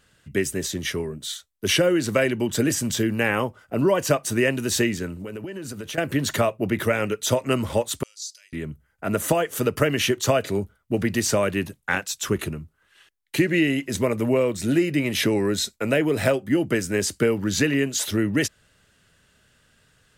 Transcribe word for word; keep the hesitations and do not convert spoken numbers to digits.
Business Insurance. The show is available to listen to now and right up to the end of the season, when the winners of the Champions Cup will be crowned at Tottenham Hotspur Stadium and the fight for the Premiership title will be decided at Twickenham. Q B E is one of the world's leading insurers, and they will help your business build resilience through risk